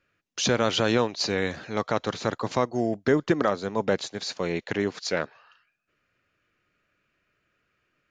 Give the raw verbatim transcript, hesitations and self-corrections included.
Przerażający lokator sarkofagu był tym razem obecny w swojej kryjówce.